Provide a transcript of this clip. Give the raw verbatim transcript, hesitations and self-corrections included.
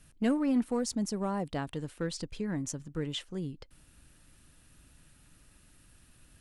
No reinforcements arrived after the first appearance of the British fleet.